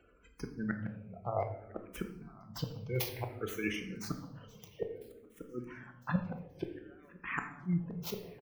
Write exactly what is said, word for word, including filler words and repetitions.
to, uh, to, to this conversation. It's so I have to figure out how you think